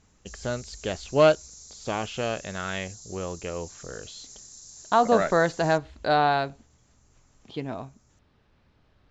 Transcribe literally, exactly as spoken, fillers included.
Makes sense. Guess what? Sasha and I will go first. I'll go right. first. I have, uh, you know,